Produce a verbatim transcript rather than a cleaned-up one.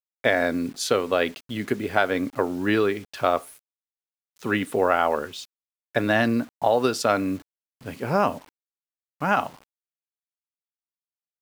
And so like you could be having a really tough three, four hours. And then all of a sudden, like, oh, wow.